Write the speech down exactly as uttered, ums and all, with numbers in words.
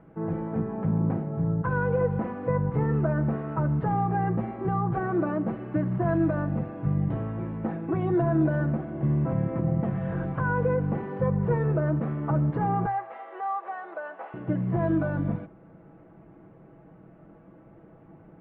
August, September, October, November, December. Remember. August, September, October, November, December.